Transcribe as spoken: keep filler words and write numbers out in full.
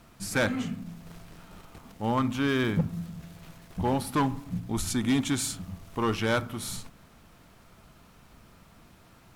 sete, onde constam os seguintes projetos